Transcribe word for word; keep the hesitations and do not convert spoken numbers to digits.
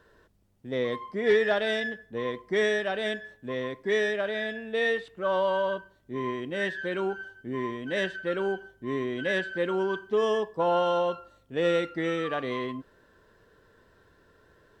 Lecuraren, lecuraren, lecuraren l'esclop, un estelou, un estelou, un estelou tout cop, lecuraren.